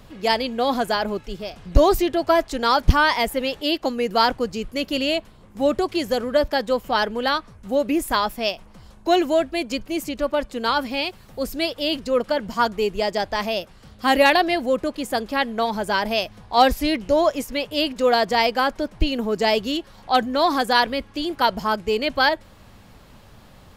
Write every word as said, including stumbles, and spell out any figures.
यानी नौ हजार होती है। दो सीटों का चुनाव था, ऐसे में एक उम्मीदवार को जीतने के लिए वोटों की जरूरत का जो फार्मूला वो भी साफ है। कुल वोट में जितनी सीटों पर चुनाव है उसमें एक जोड़कर भाग दे दिया जाता है। हरियाणा में वोटों की संख्या नौ हजार है और सीट दो, इसमें एक जोड़ा जाएगा तो तीन हो जाएगी और नौ हजार में तीन का भाग देने पर